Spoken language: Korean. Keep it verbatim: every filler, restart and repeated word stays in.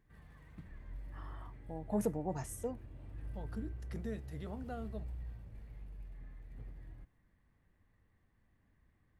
어, 거기서 먹어봤어? 어, 그, 근데 되게 황당한 건